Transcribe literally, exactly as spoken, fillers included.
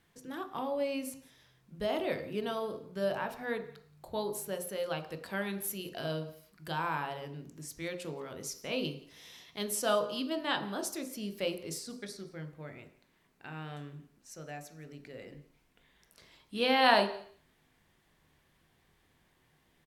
It's not always better. You know, the I've heard quotes that say like the currency of God and the spiritual world is faith. And so even that mustard seed faith is super, super important. Um, so that's really good. Yeah.